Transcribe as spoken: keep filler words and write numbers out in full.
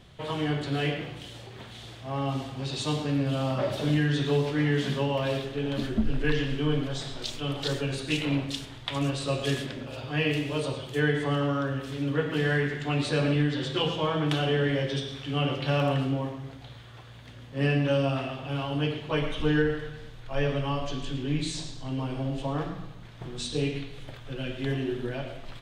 Coming on tonight. Um, this is something that uh, two years ago, three years ago, I didn't ever envision doing this. I've done a fair bit of speaking on this subject. Uh, I was a dairy farmer in the Ripley area for twenty-seven years. I still farm in that area, I just do not have cattle anymore. And, uh, and I'll make it quite clear, I have an option to lease on my home farm, a mistake that I dearly regret.